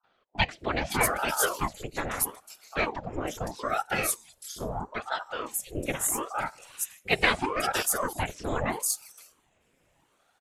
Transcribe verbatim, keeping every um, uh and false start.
exponencialmente hospitalario, tanto como de consultas o pacientes gratuitos que te hacen tratar con personas